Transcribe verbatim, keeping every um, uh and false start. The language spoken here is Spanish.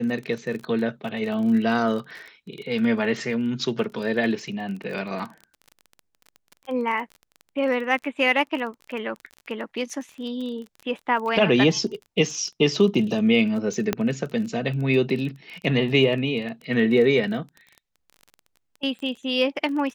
tener que hacer colas para ir a un lado. Eh, me parece un superpoder alucinante, de verdad. La, de verdad que sí, ahora que lo, que lo, que lo pienso, sí, sí está bueno Claro, y es, también. es, es útil también, o sea, si te pones a pensar, es muy útil en el día a día, en el día a día, ¿no? Sí, sí, sí, es, es muy